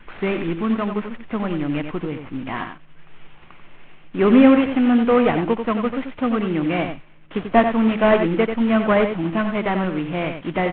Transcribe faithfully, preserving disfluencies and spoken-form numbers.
국제 일본 정부 소식통을 인용해 보도했습니다. 요미우리 신문도 양국 정부 소식통을 인용해 기시다 총리가 윤 대통령과의 정상회담을 위해 이달